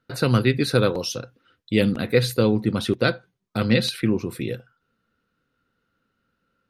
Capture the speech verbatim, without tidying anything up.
Vaig a Madrid i Saragossa, i en aquesta última ciutat, a més filosofia.